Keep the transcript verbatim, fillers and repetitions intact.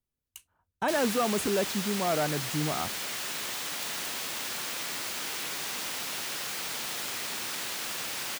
Ana zuwa masallacin Juma'a ranar Juma'a.